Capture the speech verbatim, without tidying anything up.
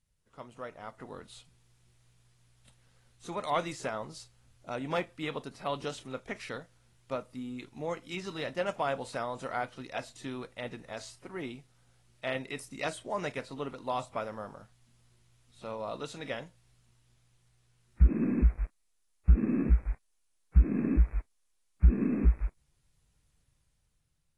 that comes right afterwards. So what are these sounds? Uh, you might be able to tell just from the picture, but the more easily identifiable sounds are actually S two and an S three, and it's the S one that gets a little bit lost by the murmur. So uh, listen again.